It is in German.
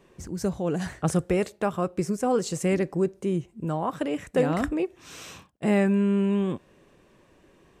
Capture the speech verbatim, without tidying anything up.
rausholen. Also Berta kann etwas rausholen, das ist eine sehr gute Nachricht, denke ja. ich mir. Ähm,